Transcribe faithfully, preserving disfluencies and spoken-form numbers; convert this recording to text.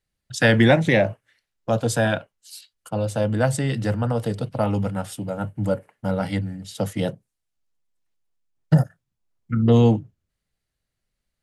Saya bilang sih ya, waktu saya kalau saya bilang sih Jerman waktu itu terlalu bernafsu banget buat ngalahin Soviet. Dulu